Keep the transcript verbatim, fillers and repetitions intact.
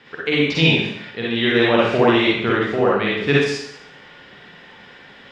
eighteenth in the year they went forty-eight thirty-four and made fifth